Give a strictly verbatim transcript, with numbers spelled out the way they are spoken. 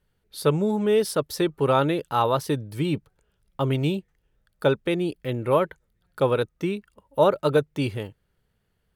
समूह में सबसे पुराने आवासित द्वीप अमिनी, कल्पेनी एंड्रोट, कवरत्ती और अगत्ती हैं।